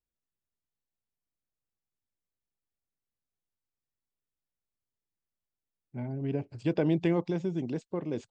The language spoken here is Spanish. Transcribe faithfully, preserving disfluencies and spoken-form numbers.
Ah, mira, pues yo también tengo clases de inglés por la escuela.